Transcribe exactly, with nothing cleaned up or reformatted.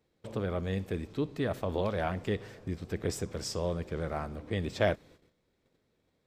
veramente di tutti a favore anche di tutte queste persone che verranno. Quindi certo.